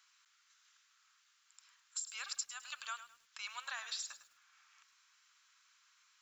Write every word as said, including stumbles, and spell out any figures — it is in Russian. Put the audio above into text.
Сбер в тебя влюблен, ты ему нравишься.